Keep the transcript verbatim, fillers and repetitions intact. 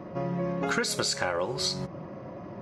Christmas carols